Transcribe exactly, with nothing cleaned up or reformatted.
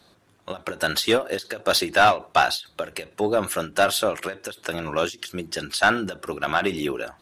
La pretensió és capacitar el pas perquè puga enfrontar-se als reptes tecnològics mitjançant de programari lliure.